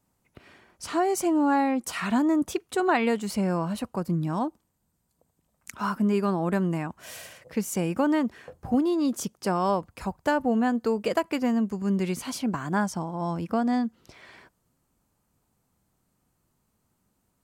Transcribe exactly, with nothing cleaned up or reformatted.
사회생활 잘하는 팁 좀 알려주세요 하셨거든요. 아, 근데 이건 어렵네요. 글쎄, 이거는 본인이 직접 겪다 보면 또 깨닫게 되는 부분들이 사실 많아서 이거는